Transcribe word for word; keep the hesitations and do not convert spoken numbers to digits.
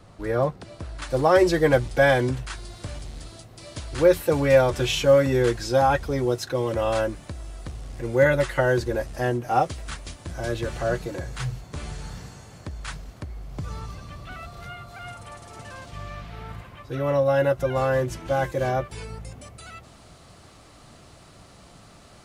wheel. The lines are going to bend with the wheel to show you exactly what's going on and where the car is going to end up as you're parking it. So you want to line up the lines, back it up.